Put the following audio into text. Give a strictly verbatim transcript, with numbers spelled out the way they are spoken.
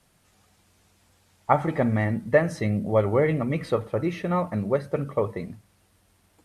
African men dancing while wearing a mix of traditional and western clothing.